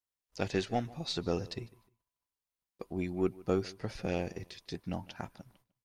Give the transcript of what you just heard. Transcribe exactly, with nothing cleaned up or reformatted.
That is one possibility, but we would both prefer it did not happen.